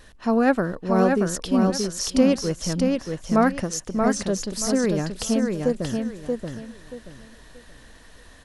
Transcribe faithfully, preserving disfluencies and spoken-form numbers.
However, while However, these kings, while these stayed, kings with him, stayed with him, Marcus, the Marcus, president of Syria, came thither. Came thither.